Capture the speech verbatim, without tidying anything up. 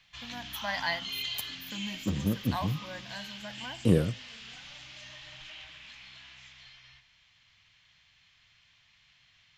zwei eins. Für mich. Ich muss jetzt aufholen. Also sag mal. Ja.